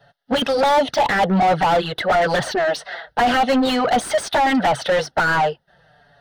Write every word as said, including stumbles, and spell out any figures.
We'd love to add more value to our listeners by having you assist our investors by